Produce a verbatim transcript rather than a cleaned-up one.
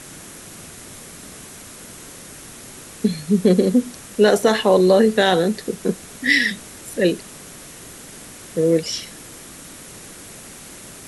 لا صح والله فعلا. سلي. قولي.